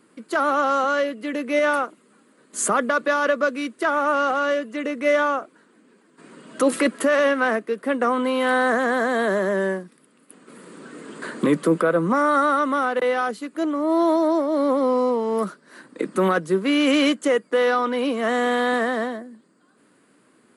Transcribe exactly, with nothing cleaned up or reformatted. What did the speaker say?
उजड़ गया साडा प्यार बगीचा उजड़ गया तू किथे महक खंडौनी ऐ नी तू कर्मा मारे आशिक नू नी तू अज भी चेते आउनी ऐ।